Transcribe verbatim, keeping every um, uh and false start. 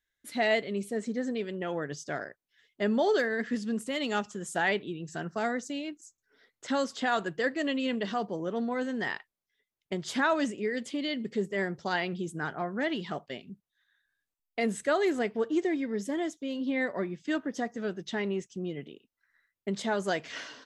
his head and he says he doesn't even know where to start. And Mulder, who's been standing off to the side eating sunflower seeds, tells Chow that they're going to need him to help a little more than that. And Chow is irritated because they're implying he's not already helping. And Scully's like, well, either you resent us being here or you feel protective of the Chinese community. And Chow's like,